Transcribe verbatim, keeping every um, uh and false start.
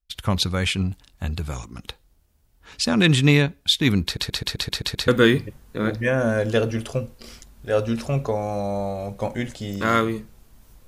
conservation and development. Sound engineer Stephen. Ah bah oui. Ouais. Bien l'ère d'Ultron. L'ère d'Ultron quand quand Hulk il... Ah oui.